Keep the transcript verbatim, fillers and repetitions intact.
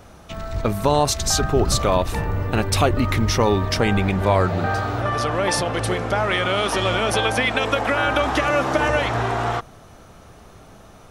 A vast support staff and a tightly controlled training environment. Now there's a race on between Barry and Ozil, and Ozil has eaten up the ground on Gareth Barry.